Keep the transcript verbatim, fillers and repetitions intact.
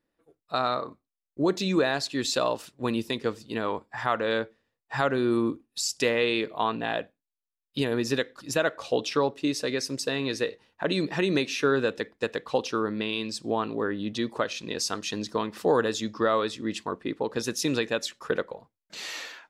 uh, what do you ask yourself when you think of, you know, how to how to stay on that? You know, is it a is that a cultural piece? I guess I'm saying is it how do you how do you make sure that the that the culture remains one where you do question the assumptions going forward as you grow, as you reach more people? Because it seems like that's critical.